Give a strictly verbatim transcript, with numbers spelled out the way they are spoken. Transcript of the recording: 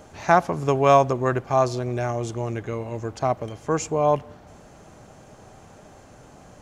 Half of the weld that we're depositing now is going to go over top of the first weld.